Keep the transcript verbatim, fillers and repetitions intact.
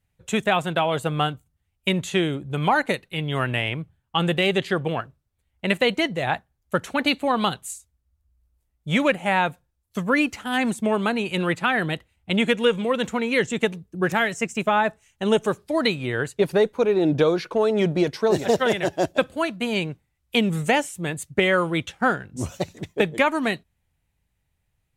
two thousand dollars a month into the market in your name on the day that you're born. And if they did that for twenty-four months, you would have three times more money in retirement, and you could live more than twenty years. You could retire at sixty-five and live for forty years. If they put it in Dogecoin, you'd be a trillionaire. A trillionaire. The point being, investments bear returns. Right. The government